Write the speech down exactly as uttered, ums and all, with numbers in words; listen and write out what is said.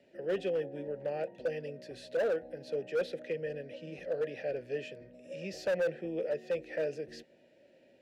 Originally, we were not planning to start, and so Joseph came in and he already had a vision. He's someone who I think has experience